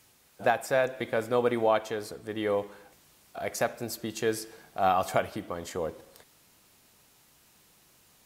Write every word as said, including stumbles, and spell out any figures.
That said, because nobody watches video acceptance speeches, uh, I'll try to keep mine short.